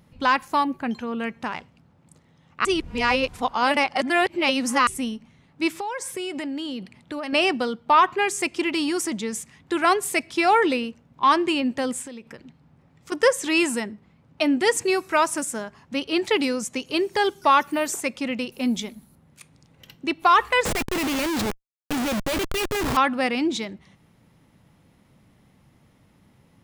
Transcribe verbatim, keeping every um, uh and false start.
platform controller tile. As A P I for other naives we foresee the need to enable partner security usages to run securely on the Intel silicon. For this reason, in this new processor, we introduced the Intel Partner Security Engine. The Partner Security Engine is a dedicated hardware engine